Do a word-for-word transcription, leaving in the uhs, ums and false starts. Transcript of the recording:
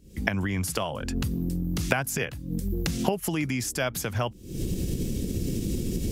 and reinstall it. That's it. Hopefully these steps have helped.